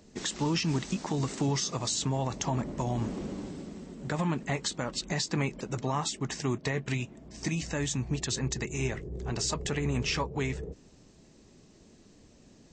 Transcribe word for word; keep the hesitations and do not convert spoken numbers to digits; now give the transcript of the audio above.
The explosion would equal the force of a small atomic bomb. Government experts estimate that the blast would throw debris three thousand metres into the air, and a subterranean shockwave